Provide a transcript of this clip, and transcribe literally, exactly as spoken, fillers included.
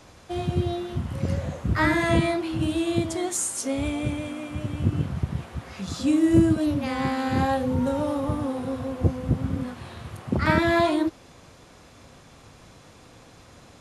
I am here to stay, you and I alone. I am